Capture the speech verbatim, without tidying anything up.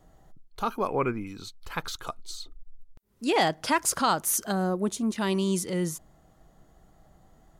Talk about one of these tax cuts. Yeah, tax cuts, uh, which in Chinese is